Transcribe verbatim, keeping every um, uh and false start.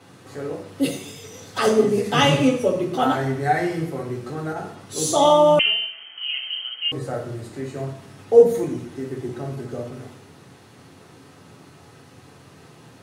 I will be eyeing him from the corner. I will be eyeing him from the corner. So this administration, hopefully, if it becomes the governor.